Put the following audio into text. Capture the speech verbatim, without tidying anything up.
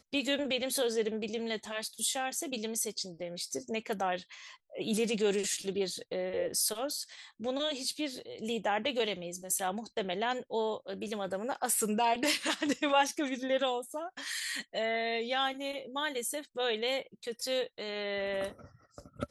Bir gün benim sözlerim bilimle ters düşerse bilimi seçin demiştir. Ne kadar ileri görüşlü bir e, söz. Bunu hiçbir liderde göremeyiz. Mesela muhtemelen o bilim adamına asın derdi yani başka birileri olsa. E, yani maalesef böyle kötü e,